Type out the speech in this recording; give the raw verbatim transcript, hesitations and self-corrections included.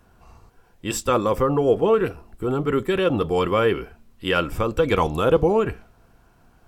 I stedet for nåvår kunne en bruke rennebårveiv, i alle fall til grann er det bår.